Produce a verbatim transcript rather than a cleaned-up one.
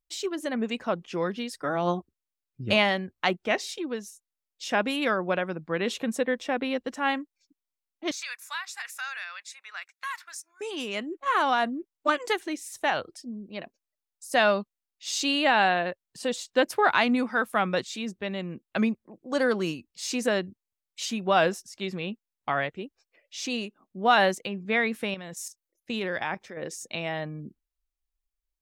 she was in a movie called Georgie's Girl. Yeah. And I guess she was chubby, or whatever the British considered chubby at the time. And she would flash that photo and she'd be like, that was me. And now I'm wonderfully svelte, and, you know. So she, uh, so she, that's where I knew her from. But she's been in, I mean, literally, she's a, she was, excuse me, R I P. She was a very famous theater actress and